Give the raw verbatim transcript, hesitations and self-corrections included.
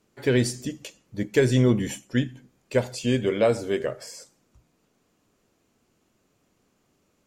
Caractéristiques des casinos du Strip, quartier de Las Vegas.